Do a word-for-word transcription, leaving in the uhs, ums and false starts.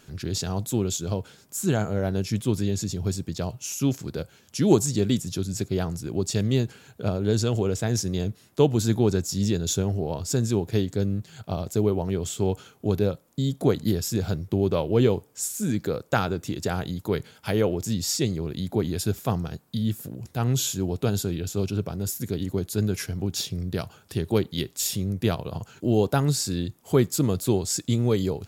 感觉想要做的时候，自然而然的去做这件事情会是比较舒服的。举我自己的例子就是这个样子，我前面呃人生活了三十年，都不是过着极简的生活，甚至我可以跟呃这位网友说，我的衣柜也是很多的、哦，我有四个大的铁架衣柜，还有我自己现有的衣柜也是放满衣服。当时我断舍离的时候，就是把那四个衣柜真的全部清掉，铁柜也清掉了、哦。我当时会这么做，是因为有